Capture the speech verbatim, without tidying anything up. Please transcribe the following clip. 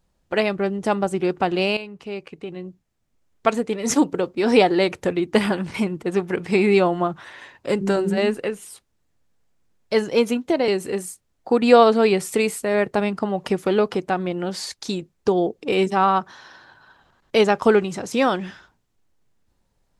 Por ejemplo, en San Basilio de Palenque, que tienen, parce, tienen su propio dialecto, literalmente, su propio idioma. Mm. Entonces, es, es, es interés, es curioso y es triste ver también como qué fue lo que también nos quitó esa, esa colonización.